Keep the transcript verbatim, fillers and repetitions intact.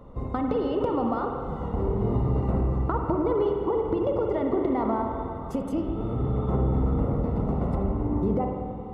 అంటే ఏంటమ్మమ్మా? ఆ పున్నమి మన పిన్ని కూతురు అనుకుంటున్నావా? చిచ్చి, ఇద